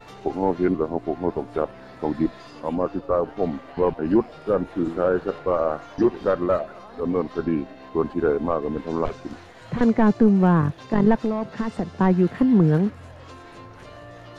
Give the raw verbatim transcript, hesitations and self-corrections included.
พวกเราเห็นแล้วเขาพวกเราต้องจับต้องหยุดเอามาติดตามผมว่าไปหยุดการซื้อขายสัตว์ป่าหยุดกันละดำเนินคดีส่วนที่ได้มากก็เป็นทำลายกินท่านกล่าวตืมว่าการลักลอบฆ่าสัตว์ป่าอยู่ขั้นเหมือง